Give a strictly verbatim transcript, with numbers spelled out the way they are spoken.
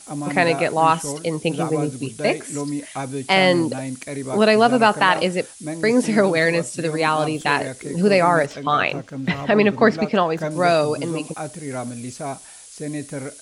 kind of get lost in thinking they need to be fixed. And what I love about that is it brings their awareness to the reality that who they are is fine. I mean, of course, we can always grow and we can...